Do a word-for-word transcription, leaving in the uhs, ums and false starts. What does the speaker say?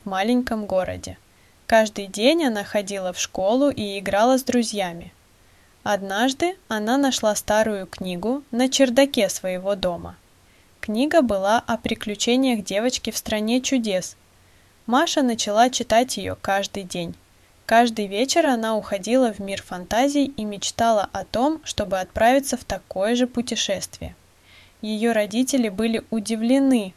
в маленьком городе. Каждый день она ходила в школу и играла с друзьями. Однажды она нашла старую книгу на чердаке своего дома. Книга была о приключениях девочки в стране чудес. Маша начала читать ее каждый день. Каждый вечер она уходила в мир фантазий и мечтала о том, чтобы отправиться в такое же путешествие. Ее родители были удивлены,